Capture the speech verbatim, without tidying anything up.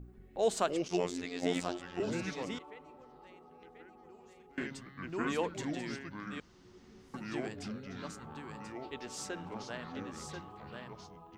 All such All boasting is evil. They ought to do. They ought to do it. He doesn't do it. It is sin for them. It is sin for them.